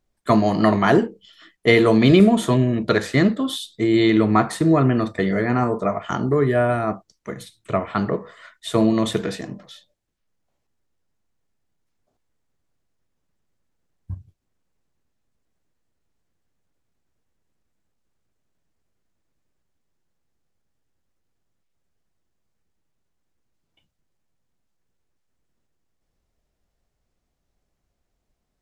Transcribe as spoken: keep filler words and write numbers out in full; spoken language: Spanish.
como normal. Eh, lo mínimo son trescientos y lo máximo, al menos que yo he ganado trabajando ya, pues trabajando, son unos setecientos.